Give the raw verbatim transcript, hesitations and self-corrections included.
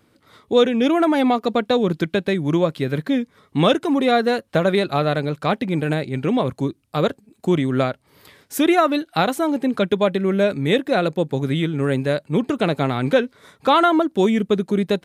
ஒரு நிறுவனமயமாக்கப்பட்ட ஒரு திட்டத்தை உருவாக்கியதற்கு மறுக்க முடியாத தடவியல் ஆதாரங்கள் காட்டுகின்றன என்றும் அவர் அவர் கூறியுள்ளார். சிரியாவில் அரசாங்கத்தின் கட்டுப்பாட்டில் உள்ள மேற்கு அலப்போ பகுதியில் நுழைந்த நூற்றுக்கணக்கான ஆண்கள் காணாமல் போயிருப்பது குறித்த